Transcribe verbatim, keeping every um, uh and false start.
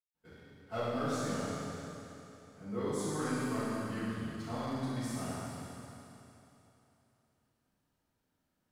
Have mercy on him. And those who are in front rebuke him, telling him to be silent.